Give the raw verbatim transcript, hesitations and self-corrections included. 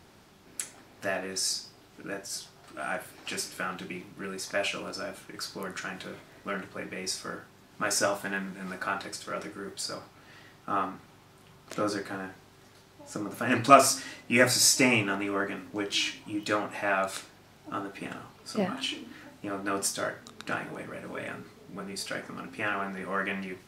that is, that's, I've just found to be really special as I've explored trying to learn to play bass for myself and in, in the context for other groups. So um, those are kind of some of the fun. And plus, you have sustain on the organ, which you don't have on the piano so yeah. much. You know, notes start dying away right away on when you strike them on a piano. And the organ, you